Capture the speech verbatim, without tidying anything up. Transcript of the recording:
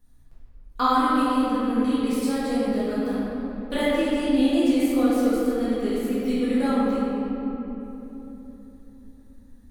ఆరోగ్య కేంద్రం నుండి డిశ్చార్జ్ అయిన తర్వాత ప్రతిదీ నేనే చేసుకోవలసి వస్తుందని తెలిసి దిగులుగా ఉంది.